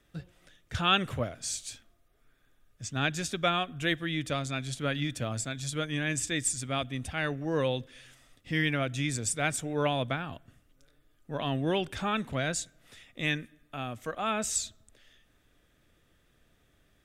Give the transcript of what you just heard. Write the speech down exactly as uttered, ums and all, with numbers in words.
conquest. It's not just about Draper, Utah. It's not just about Utah. It's not just about the United States. It's about the entire world hearing about Jesus. That's what we're all about. We're on world conquest. And uh, for us,